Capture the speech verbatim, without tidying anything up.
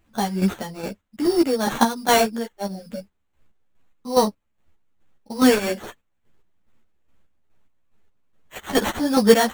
感じでしたね。ルールがさんばいぐらいなので、もう、重いです。普通のグラス